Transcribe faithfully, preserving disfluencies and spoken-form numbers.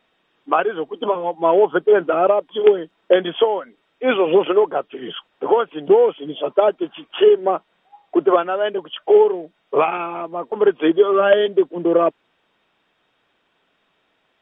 mari zokuti maovhetaenzi arapiwe and so on, izvozvo zvinogadziriswa because ndo zvinhu zvataa tichichema kuti vana vaende kuchikoro, vakomberedzi vedu vaende kundorapa.